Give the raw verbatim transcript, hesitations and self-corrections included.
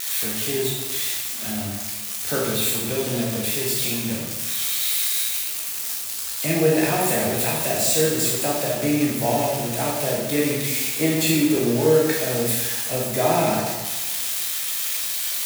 for his uh, purpose, for building up of his kingdom. And without that, without that service, without that being involved, without that getting into the work of, of God,